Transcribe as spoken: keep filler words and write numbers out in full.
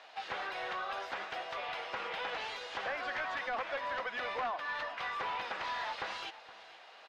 Things are good, Chica. I hope things are good with you as well.